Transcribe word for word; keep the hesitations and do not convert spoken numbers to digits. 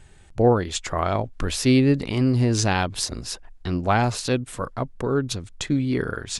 Borri's trial proceeded in his absence and lasted for upwards of two years.